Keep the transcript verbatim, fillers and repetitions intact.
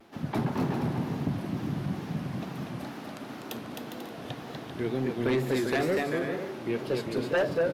You're going to place the scanner. You have just to set.